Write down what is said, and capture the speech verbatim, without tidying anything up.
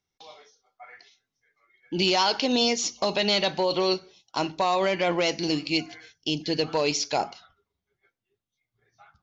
The alchemist opened a bottle and poured a red liquid into the boy's cup.